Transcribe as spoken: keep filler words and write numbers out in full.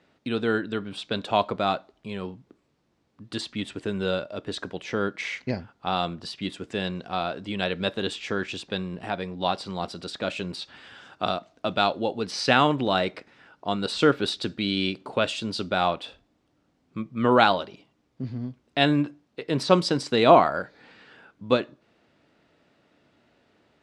you know, there there's been talk about, you know, disputes within the Episcopal Church, yeah, um, disputes within uh, the United Methodist Church. Has been having lots and lots of discussions uh, about what would sound like, on the surface, to be questions about m- morality, mm-hmm. and in some sense they are, but